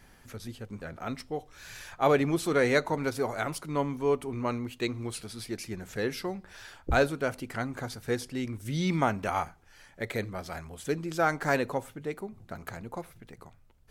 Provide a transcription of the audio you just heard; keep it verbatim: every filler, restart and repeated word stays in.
Versicherten einen Anspruch. Aber die muss so daherkommen, dass sie auch ernst genommen wird und man nicht denken muss, das ist jetzt hier eine Fälschung. Also darf die Krankenkasse festlegen, wie man da erkennbar sein muss. Wenn die sagen, keine Kopfbedeckung, dann keine Kopfbedeckung.